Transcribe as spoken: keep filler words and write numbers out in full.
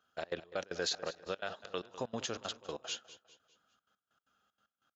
En lugar de desarrolladora, produjo muchos más juegos.